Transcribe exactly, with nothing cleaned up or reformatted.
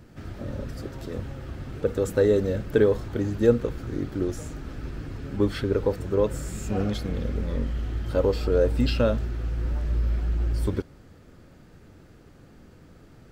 Все-таки противостояние трех президентов и плюс бывших игроков Тедроц с нынешними, я думаю, хорошая афиша. Супер.